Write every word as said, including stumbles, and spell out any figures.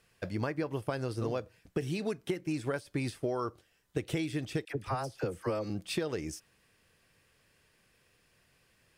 You might be able to find those on the web. But he would get these recipes for the Cajun chicken pasta from Chili's.